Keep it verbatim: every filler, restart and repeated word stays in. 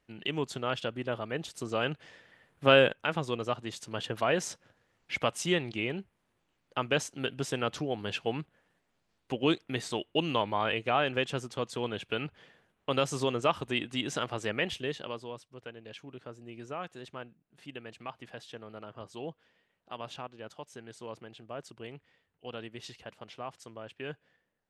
ein emotional stabilerer Mensch zu sein. Weil einfach so eine Sache, die ich zum Beispiel weiß, spazieren gehen, am besten mit ein bisschen Natur um mich rum, beruhigt mich so unnormal, egal in welcher Situation ich bin. Und das ist so eine Sache, die, die ist einfach sehr menschlich, aber sowas wird dann in der Schule quasi nie gesagt. Ich meine, viele Menschen machen die Feststellung dann einfach so, aber es schadet ja trotzdem nicht, sowas Menschen beizubringen. Oder die Wichtigkeit von Schlaf zum Beispiel.